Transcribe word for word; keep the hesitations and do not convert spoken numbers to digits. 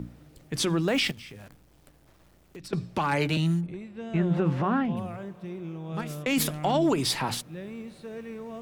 It's a relationship. It's abiding in the vine. My faith always has to